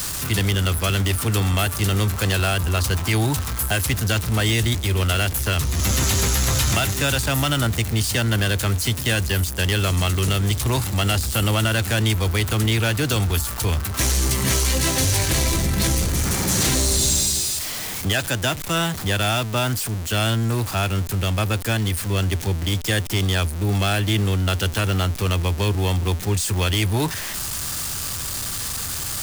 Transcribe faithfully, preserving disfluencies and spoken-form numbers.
Filaminana valo ambin'ny folo maty nanomboka ny alahady lasa teo fitonjato mahery iro naratra. Marika Rasamanana ny teknisianina miaraka amintsika James Daniel manoloana amin'ny micro manasitra anao anaraka ny vaovao eto amin'ny radio Don Bosco. Ny akadapa ny arahaba ny sodrano ary ny tondram-bavaka ny filohan'ny repoblika teny Avolomaly no natratrarana ny taona vaovao roa amby roapolo sy roa arivo